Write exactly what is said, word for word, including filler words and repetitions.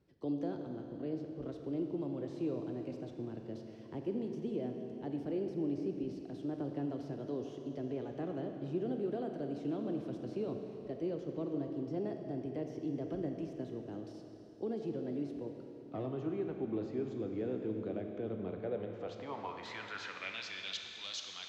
Compta amb la corresponent commemoració en aquestes comarques. Aquest migdia, a diferents municipis ha sonat el cant dels segadors i també a la tarda, Girona viurà la tradicional manifestació que té el suport d'una quinzena d'entitats independentistes locals. On a Girona, Lluís Poch? A la majoria de poblacions la diada té un caràcter marcadament festiu amb audicions de sardanes i dinars populars com a